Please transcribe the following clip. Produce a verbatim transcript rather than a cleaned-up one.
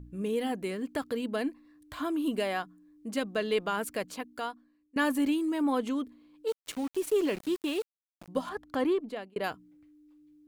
मेरा दिल तकरीबन थम ही गया जब बल्लेबाज का छक्का नाज़रीन में मौजूद एक छोटी सी लड़की के बहुत करीब जा गिरा।